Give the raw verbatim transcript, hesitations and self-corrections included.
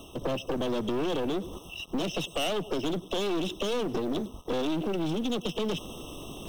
a classe trabalhadora, né? Nessas pautas, eles, eles perdem, né? É, inclusive na questão das